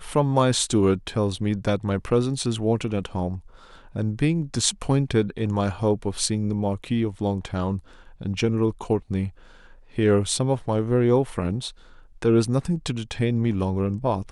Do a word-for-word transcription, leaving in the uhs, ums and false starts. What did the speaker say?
from my steward tells me that my presence is wanted at home, and being disappointed in my hope of seeing the Marquis of Longtown and General Courtenay, here some of my very old friends, there is nothing to detain me longer in Bath.